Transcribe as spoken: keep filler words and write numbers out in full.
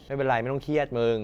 ไม่เป็นไรไม่ต้องเครียดมึง